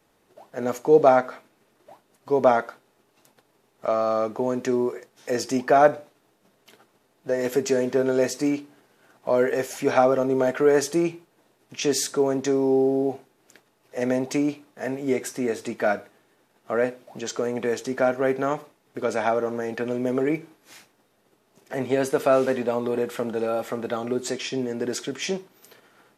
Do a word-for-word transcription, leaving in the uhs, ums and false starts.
and now go back, go back, uh, go into S D card, the, if it's your internal S D, or if you have it on the micro S D, just go into M N T and E X T S D card. Alright, I'm just going into S D card right now because I have it on my internal memory. And here's the file that you downloaded from the uh, from the download section in the description.